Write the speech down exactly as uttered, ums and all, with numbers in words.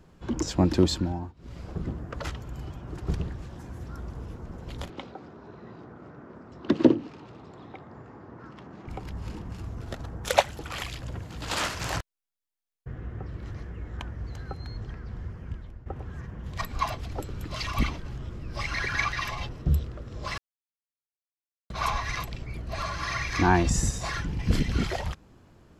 This one too small. Nice.